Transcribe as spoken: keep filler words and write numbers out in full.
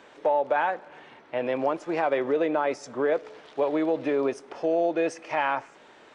ball bat, and then once we have a really nice grip, what we will do is pull this calf